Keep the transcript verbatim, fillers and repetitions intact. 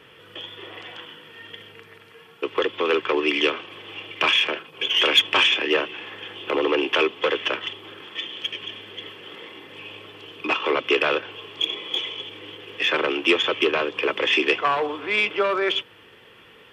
El cuerpo del caudillo pasa, traspasa ya la monumental puerta. Bajo la piedad, esa grandiosa piedad que la preside. Caudillo de